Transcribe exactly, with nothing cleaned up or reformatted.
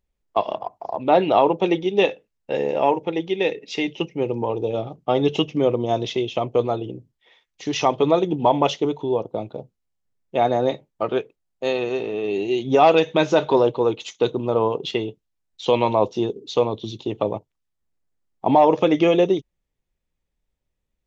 A- a- Ben Avrupa Ligi'yle e, Avrupa Ligi'yle şey tutmuyorum bu arada ya. Aynı tutmuyorum yani şeyi Şampiyonlar Ligi'ni. Çünkü Şampiyonlar Ligi bambaşka bir kul var kanka. Yani hani ar- e, yar etmezler kolay kolay küçük takımlara o şeyi. Son on altıyı, son otuz ikiyi falan. Ama Avrupa Ligi öyle değil.